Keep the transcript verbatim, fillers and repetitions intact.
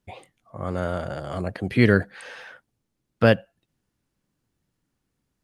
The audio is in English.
on a on a computer, but